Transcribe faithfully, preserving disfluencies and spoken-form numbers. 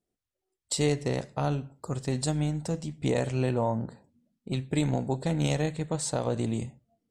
Cede al corteggiamento di Pierre Lelong, il primo bucaniere che passava di lì.